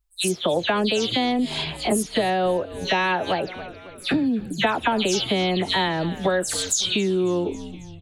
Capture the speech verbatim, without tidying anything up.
Soul Foundation. And so that like that foundation um, works to